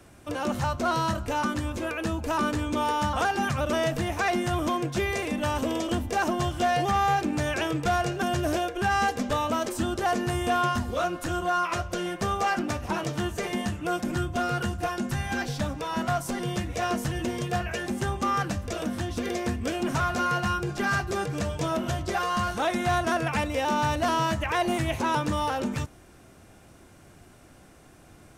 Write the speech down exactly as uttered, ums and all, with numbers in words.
الخطر كان فعل وكان ما العريفي حيهم جيره ورفقه وغير والنعم بالمله بلاد بلد سود الليال وانتراع الطيب والمدح الغزير لك نبارك انت يا الشهم الاصيل يا سليل العز ومالك بالخشير من هلال امجاد وقروم الرجال هيا للعليا لاد علي حمال